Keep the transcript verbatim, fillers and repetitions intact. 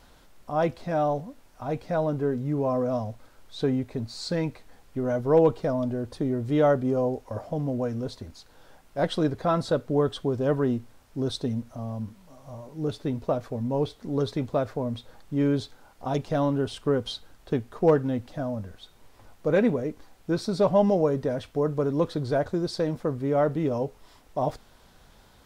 iCal, iCalendar U R L so you can sync your Avroa calendar to your V R B O or HomeAway listings. Actually, the concept works with every listing um, uh, listing platform. Most listing platforms use iCalendar scripts to coordinate calendars. But anyway, this is a HomeAway dashboard, but it looks exactly the same for V R B O. I'll